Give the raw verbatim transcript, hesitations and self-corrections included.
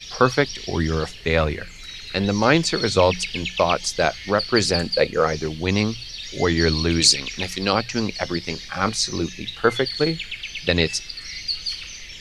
perfect or you're a failure. And the mindset results in thoughts that represent that you're either winning or you're losing. And if you're not doing everything absolutely perfectly, then it's